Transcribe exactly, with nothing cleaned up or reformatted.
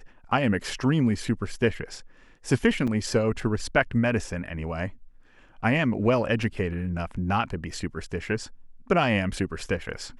fact, I am extremely superstitious, sufficiently so to respect medicine anyway. I am well educated enough not to be superstitious, but I am superstitious.